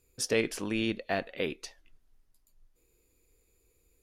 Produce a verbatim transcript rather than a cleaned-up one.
States lead at eight.